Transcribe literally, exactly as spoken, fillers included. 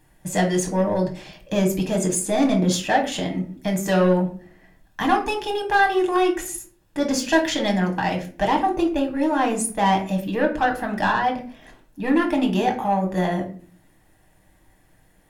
of this world is because of sin and destruction. And so I don't think anybody likes the destruction in their life, but I don't think they realize that if you're apart from God, you're not going to get all the